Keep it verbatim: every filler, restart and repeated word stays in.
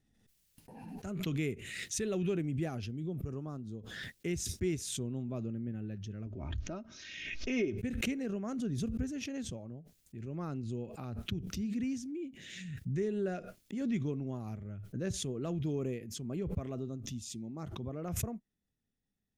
Tanto che se l'autore mi piace mi compro il romanzo e spesso non vado nemmeno a leggere la quarta, e perché nel romanzo di sorprese ce ne sono. Il romanzo ha tutti i crismi del, io dico noir, adesso l'autore, insomma io ho parlato tantissimo, Marco parlerà fra un